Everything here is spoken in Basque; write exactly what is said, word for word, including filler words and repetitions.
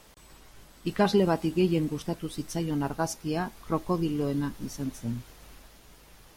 Ikasle bati gehien gustatu zitzaion argazkia krokodiloena izan zen.